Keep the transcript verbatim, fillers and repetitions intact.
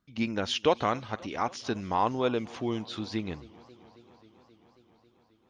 Gegen das Stottern hat die Ärztin Manuel empfohlen zu singen.